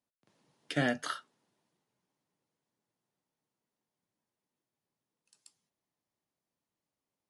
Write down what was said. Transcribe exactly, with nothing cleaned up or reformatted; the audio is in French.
quatre.